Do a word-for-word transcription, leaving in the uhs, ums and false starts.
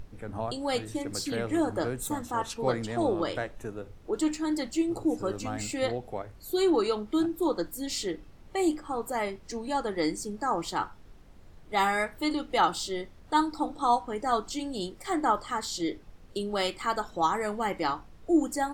因为天气热的散发出了臭味，我就穿着军裤和军靴，所以我用蹲坐的姿势背靠在主要的人行道上。然而菲利表示，当同袍回到军营看到他时，因为他的华人外表误将